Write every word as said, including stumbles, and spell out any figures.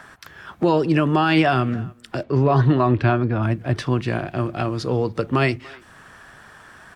Well, you know, my um, a long, long time ago, I, I told you I, I was old, but my